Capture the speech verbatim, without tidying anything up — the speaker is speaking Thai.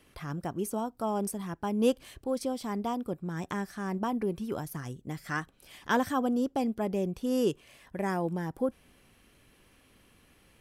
ถามกับวิศวกรสถาปนิกผู้เชี่ยวชาญด้านกฎหมายอาคารบ้านเรือนที่อยู่อาศัยนะคะเอาละค่ะวันนี้เป็นประเด็นที่เรามาพูด